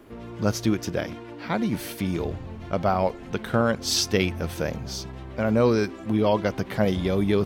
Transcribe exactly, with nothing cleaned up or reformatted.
Let's do it today. How do you feel about the current state of things? And I know that we all got the kind of yo-yo